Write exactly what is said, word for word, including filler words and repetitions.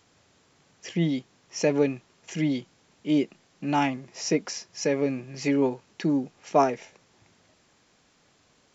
three seven three eight nine six seven Zero two five